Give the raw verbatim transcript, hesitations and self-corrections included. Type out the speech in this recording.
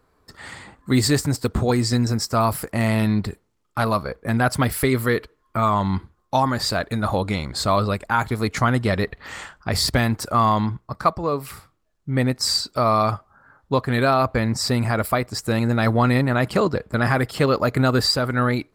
resistance to poisons and stuff, and I love it. And that's my favorite um, armor set in the whole game. So I was like actively trying to get it. I spent um, a couple of minutes uh, looking it up and seeing how to fight this thing, and then I went in and I killed it. Then I had to kill it like another seven or eight